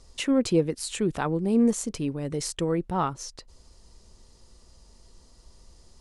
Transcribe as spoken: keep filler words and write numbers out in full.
surety of its truth, I will name the city where this story passed.